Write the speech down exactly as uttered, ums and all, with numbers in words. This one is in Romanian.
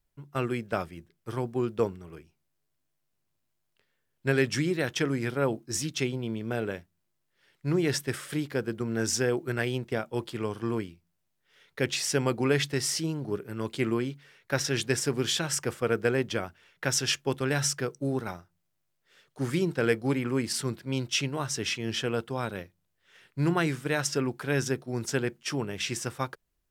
al lui David, robul Domnului. Nelegiuirea celui rău zice inimii mele, nu este frică de Dumnezeu înaintea ochilor lui, căci se măgulește singur în ochii lui ca să-și desăvârșească fără de legea, ca să-și potolească ura. Cuvintele gurii lui sunt mincinoase și înșelătoare. Nu mai vrea să lucreze cu înțelepciune și să facă